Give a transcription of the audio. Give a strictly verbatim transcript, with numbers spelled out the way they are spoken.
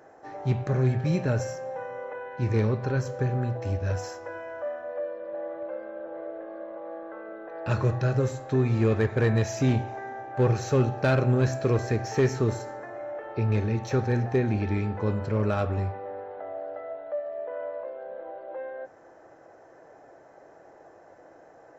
y prohibidas y de otras permitidas. Agotados tú y yo de frenesí por soltar nuestros excesos en el hecho del delirio incontrolable.